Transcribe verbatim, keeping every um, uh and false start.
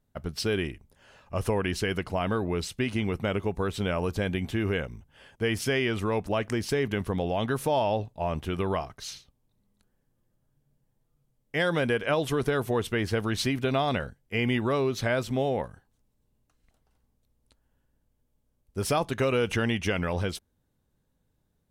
Rapid City. Authorities say the climber was speaking with medical personnel attending to him. They say his rope likely saved him from a longer fall onto the rocks. Airmen at Ellsworth Air Force Base have received an honor. Amy Rose has more. The South Dakota Attorney General has